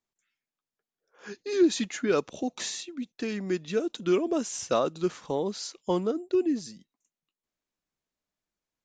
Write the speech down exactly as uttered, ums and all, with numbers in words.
Il est situé à proximité immédiate de l'ambassade de France en Indonésie.